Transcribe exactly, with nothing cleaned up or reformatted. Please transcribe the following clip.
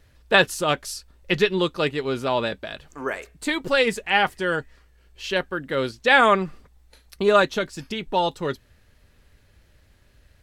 that sucks. It didn't look like it was all that bad. Right. Two plays after Shepard goes down, Eli chucks a deep ball towards